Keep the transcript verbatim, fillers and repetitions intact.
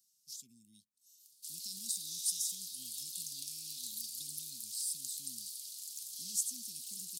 selon lui, notamment son obsession pour le vocabulaire et les demandes de censure. Il estime que la politique